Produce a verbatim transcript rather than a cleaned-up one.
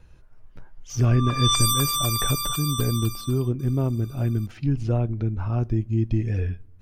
Seine S M S an Katrin beendet Sören immer mit einem vielsagenden H D G D L.